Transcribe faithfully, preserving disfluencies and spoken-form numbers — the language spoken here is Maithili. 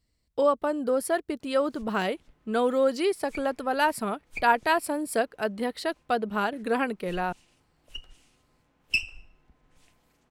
ओ अपन दोसर पितियौत भाई नौरोजी सकलतवलासँ टाटा संसक अध्यक्षक पदभार ग्रहण कयलाह।